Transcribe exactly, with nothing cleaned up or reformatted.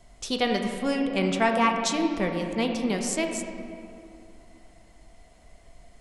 Teed under the Flute and Drug Act, June thirtieth, nineteen oh six.